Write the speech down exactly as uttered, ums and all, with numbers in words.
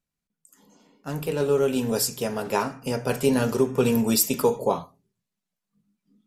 Anche la loro lingua si chiama Ga e appartiene al gruppo linguistico Kwa.